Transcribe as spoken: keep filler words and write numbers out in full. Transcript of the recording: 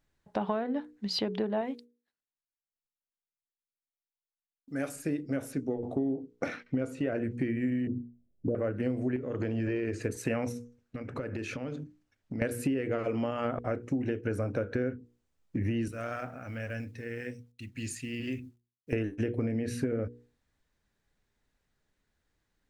Parole, Monsieur Abdoulaye. Merci, merci beaucoup. Merci à l'U P U d'avoir bien voulu organiser cette séance, en tout cas d'échange. Merci également à tous les présentateurs, Visa, Amerante, T P C et l'économiste